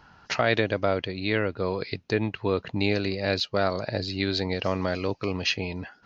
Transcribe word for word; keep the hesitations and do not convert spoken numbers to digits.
Tried it about a year ago, it didn't work nearly as well as using it on my local machine.